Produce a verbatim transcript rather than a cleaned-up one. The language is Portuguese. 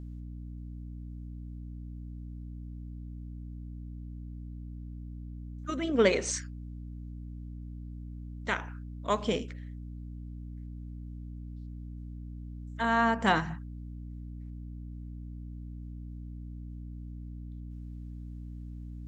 Tudo em inglês. Tá, ok. Ah, tá.